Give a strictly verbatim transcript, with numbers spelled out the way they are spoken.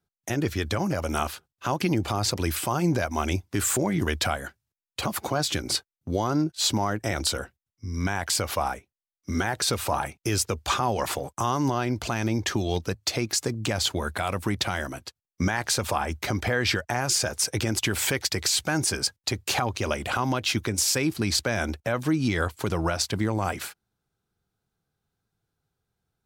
And if you don't have enough, how can you possibly find that money before you retire? Tough questions. One smart answer. Maxify. Maxify is the powerful online planning tool that takes the guesswork out of retirement. Maxify compares your assets against your fixed expenses to calculate how much you can safely spend every year for the rest of your life.